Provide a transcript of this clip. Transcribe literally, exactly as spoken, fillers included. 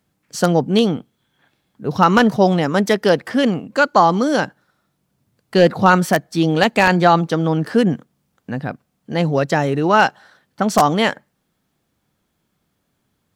สงบนิ่งหรือความมั่นคงเนี่ยมันจะเกิดขึ้นก็ต่อเมื่อเกิดความสัตย์จริงและการยอมจำนนขึ้นนะครับในหัวใจหรือว่าทั้งสองเนี่ย